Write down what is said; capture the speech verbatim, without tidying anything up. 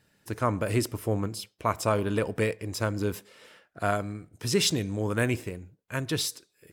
to come. But his performance plateaued a little bit in terms of um, positioning more than anything. And just,